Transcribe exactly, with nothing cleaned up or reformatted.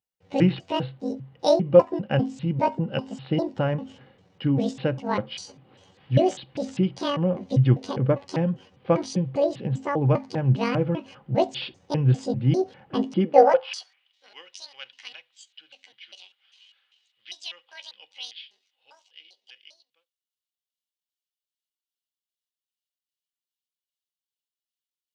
Please press the A button and C button at the same time to reset watch. Use P C camera video webcam function. Please install webcam driver which in the C D and keep the watch working when connected to the computer. Video recording operation. Hold A, the A button.